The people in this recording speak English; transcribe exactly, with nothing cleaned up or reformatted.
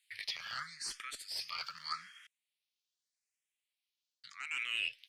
How are you supposed to survive in one? I don't know.